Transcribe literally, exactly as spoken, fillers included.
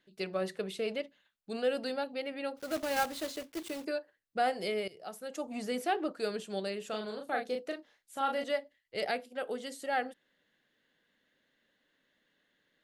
başka bir şeydir. Bunları duymak beni bir noktada bayağı bir şaşırttı. Çünkü ben e, aslında çok yüzeysel bakıyormuşum olaya, şu an onu fark ettim. Sadece e, erkekler oje sürermiş.